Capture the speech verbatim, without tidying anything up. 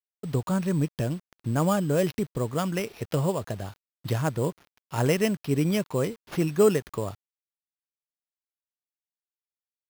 ᱫᱚᱠᱟᱱ ᱨᱮ ᱢᱤᱫᱴᱟᱝ ᱱᱟᱣᱟ ᱞᱚᱭᱮᱞᱴᱤ ᱯᱨᱳᱜᱨᱟᱢ ᱞᱮ ᱮᱛᱚᱦᱚᱵ ᱟᱠᱟᱫᱟ ᱡᱟᱦᱟᱸ ᱫᱚ ᱟᱞᱮᱨᱮᱱ ᱠᱤᱨᱤᱧᱤᱭᱟᱹ ᱠᱚᱭ ᱥᱤᱞᱜᱟᱹᱣ ᱞᱮᱫ ᱠᱚᱣᱟ ᱾